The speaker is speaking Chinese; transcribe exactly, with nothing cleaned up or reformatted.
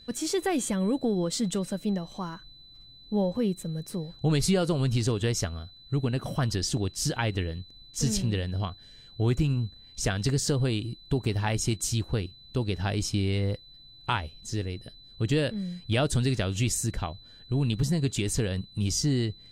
我其实在想，如果我是 Josephine 的话，我会怎么做？我每次遇到这种问题的时候，我就在想啊，如果那个患者是我挚爱的人、至亲的人的话，嗯、我一定想这个社会多给他一些机会，多给他一些爱之类的。我觉得也要从这个角度去思考。如果你不是那个决策人，你是